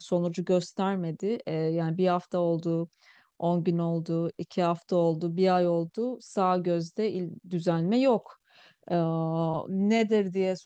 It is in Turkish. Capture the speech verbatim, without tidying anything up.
sonucu göstermedi. E, yani bir hafta oldu, on gün oldu, iki hafta oldu, bir ay oldu. Sağ gözde il- düzelme yok. Ee, nedir diye